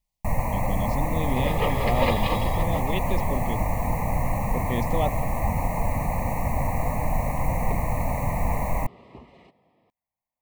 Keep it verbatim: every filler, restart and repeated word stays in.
Me conocen muy bien, compadre. No te me agüites porque, porque esto va...